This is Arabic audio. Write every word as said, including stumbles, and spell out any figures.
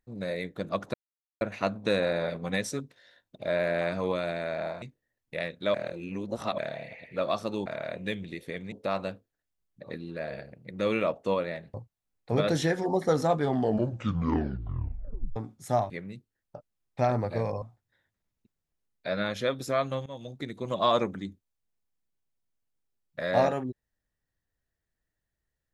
يمكن اكتر حد مناسب آه، هو يعني لو لو دخل آه، لو اخدوا آه، نملي فاهمني بتاع ده ال- دوري الابطال يعني. طب انت بس شايفه مصدر صعب؟ هم ممكن يعني صعب. فاهمني. فاهمك آه، اه. انا شايف بصراحه ان هم ممكن يكونوا اقرب ليه. آه، اقرب